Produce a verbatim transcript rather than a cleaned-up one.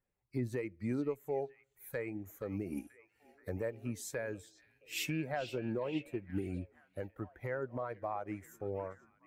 is a beautiful thing for me. And then he says, she has anointed me and prepared my body for